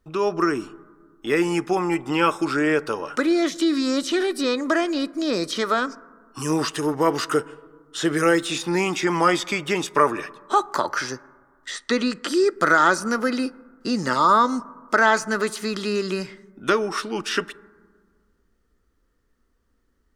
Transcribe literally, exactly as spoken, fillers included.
Добрый. Я и не помню дня хуже этого. Прежде вечера день бронить нечего. Неужто вы, бабушка, собираетесь нынче майский день справлять? А как же? Старики праздновали, и нам праздновать велели. Да уж лучше б